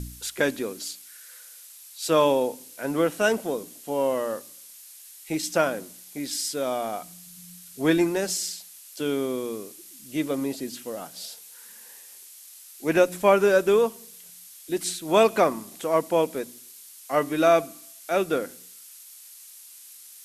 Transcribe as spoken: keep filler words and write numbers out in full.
schedules. So, and we're thankful for his time, his uh, willingness to give a message for us. Without further ado, let's welcome to our pulpit our beloved elder,